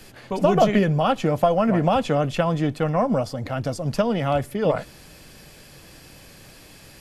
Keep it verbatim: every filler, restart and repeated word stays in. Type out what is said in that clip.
But it's not about you, being macho. If I wanted right. to be macho, I'd challenge you to an arm wrestling contest. I'm telling you how I feel. Right.